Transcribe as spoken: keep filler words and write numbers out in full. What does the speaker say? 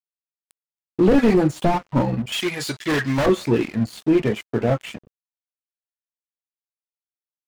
Living in Stockholm, she has appeared mostly in Swedish productions.